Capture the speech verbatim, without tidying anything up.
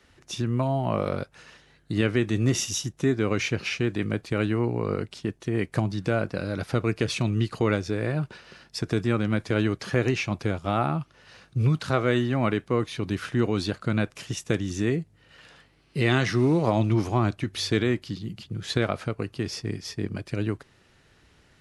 Effectivement, euh, il y avait des nécessités de rechercher des matériaux euh, qui étaient candidats à la fabrication de micro-lasers, c'est-à-dire des matériaux très riches en terres rares. Nous travaillions à l'époque sur des fluorozirconates cristallisés. Et un jour, en ouvrant un tube scellé qui, qui nous sert à fabriquer ces, ces matériaux,